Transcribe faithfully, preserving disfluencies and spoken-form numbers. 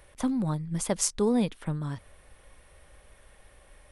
Someone must have stolen it from us.